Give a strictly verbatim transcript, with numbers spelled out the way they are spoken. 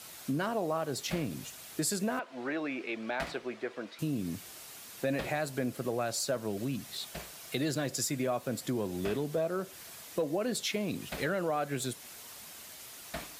not a lot has changed. This is not really a massively different team than it has been for the last several weeks. It is nice to see the offense do a little better, but what has changed? Aaron Rodgers is